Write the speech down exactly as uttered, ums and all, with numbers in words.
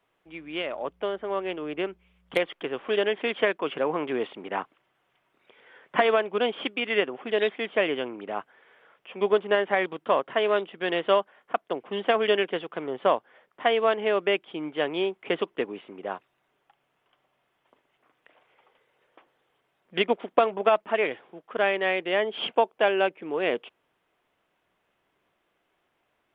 하기 위해 어떤 상황에 놓이든 계속해서 훈련을 실시할 것이라고 강조했습니다. 타이완군은 십일 일에도 훈련을 실시할 예정입니다. 중국은 지난 사 일부터 타이완 주변에서 합동 군사훈련을 계속하면서 타이완 해협의 긴장이 계속되고 있습니다. 미국 국방부가 팔 일 우크라이나에 대한 십억 달러 규모의